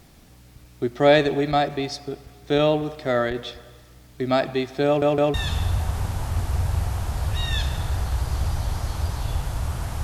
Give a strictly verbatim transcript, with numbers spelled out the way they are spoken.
We pray that we might be filled with courage. We might be filled